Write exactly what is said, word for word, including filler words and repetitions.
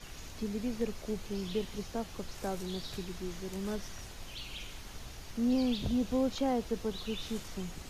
Телевизор куплен, Сберприставка вставлена в телевизор. У нас не, не получается подключиться.